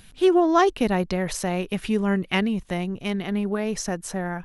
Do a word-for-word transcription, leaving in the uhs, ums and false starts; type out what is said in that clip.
"He will like it, I dare say, if you learn anything in any way," said Sarah.